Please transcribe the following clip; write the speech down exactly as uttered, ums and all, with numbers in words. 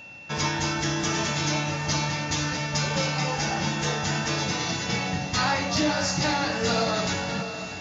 I just got love.